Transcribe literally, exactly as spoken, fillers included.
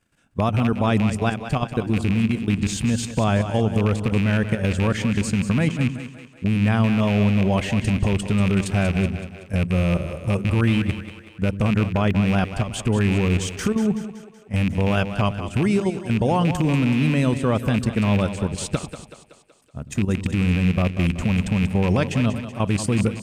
About Hunter Biden's laptop that was immediately dismissed by all of the rest of America as Russian disinformation, we now know, and the Washington Post and others have, have uh, agreed that the Hunter Biden laptop story was true, and the laptop was real, and belonged to him, and the emails are authentic, and all that sort of stuff. Uh, too late to do anything about the twenty twenty-four election, obviously, but